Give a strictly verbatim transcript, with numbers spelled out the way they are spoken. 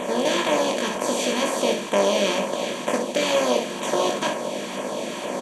노래를 같이 들었을 때 그때